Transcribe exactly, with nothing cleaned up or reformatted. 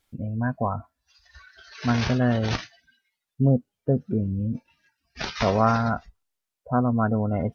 เองมากกว่ามันก็เลยมืดตึ๊บอย่างนี้แต่ว่าถ้าเรามาดูใน